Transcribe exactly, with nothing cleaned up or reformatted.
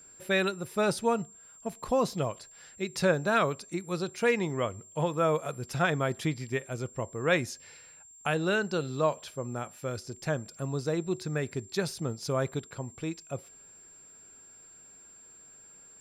Fail at the first one? Of course not. It turned out it was a training run, although at the time I treated it as a proper race. I learned a lot from that first attempt and was able to make adjustments so I could complete a